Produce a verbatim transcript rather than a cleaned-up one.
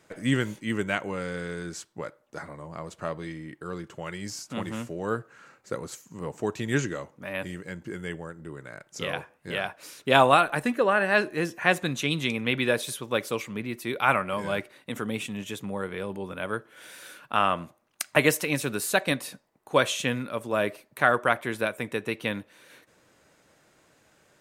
even even that was what I don't know. I was probably early twenties, twenty-four. Mm-hmm. So that was well, fourteen years ago, man, and, and they weren't doing that. So, yeah, yeah, yeah, yeah. A lot. I think a lot has has been changing, and maybe that's just with like social media too. I don't know. Yeah. Like information is just more available than ever. Um, I guess to answer the second question of like chiropractors that think that they can